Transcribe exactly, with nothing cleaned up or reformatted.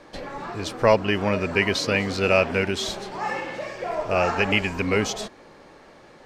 is probably one of the biggest things that I've noticed uh, that needed the most.